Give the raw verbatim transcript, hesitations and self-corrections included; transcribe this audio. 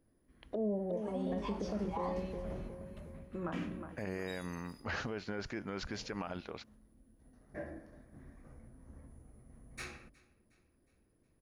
¿O aún así te parece mal? mal? Eh, pues no es que, no es que esté mal, o sea,